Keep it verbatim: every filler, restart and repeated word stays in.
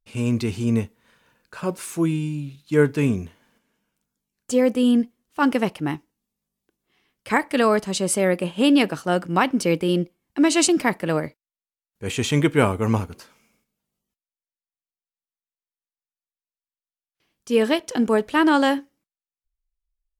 Hain de híine, cad faoi Deirdín? Deirdín fan go bheice. Carcalóir tá sé sé go héine go chlog maidin Deirdín a me sé sin carcalóir. Be sé sin go beag ar magad. Dírit an bord planála.